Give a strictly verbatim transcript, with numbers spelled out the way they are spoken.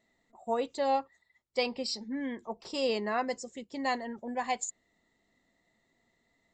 Heute denke ich, hm, okay, ne, mit so vielen Kindern in Unbeheizung